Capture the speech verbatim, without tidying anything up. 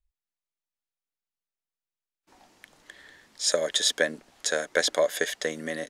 So I just spent uh, best part of fifteen minutes